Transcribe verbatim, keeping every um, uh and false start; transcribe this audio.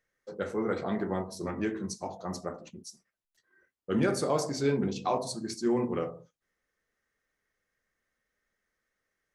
erfolgreich angewandt, sondern ihr könnt es auch ganz praktisch nutzen. Bei mir hat es so ausgesehen, wenn ich Autosuggestion oder